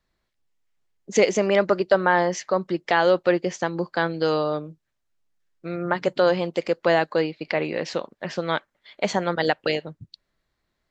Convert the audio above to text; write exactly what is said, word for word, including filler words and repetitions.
Se, se mira un poquito más complicado porque están buscando más que todo gente que pueda codificar y yo eso, eso no, esa no me la puedo.